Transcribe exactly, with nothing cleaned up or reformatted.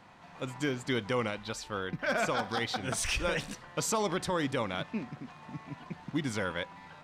Let's do, let's do a donut just for celebration. That's good. A celebratory donut. We deserve it.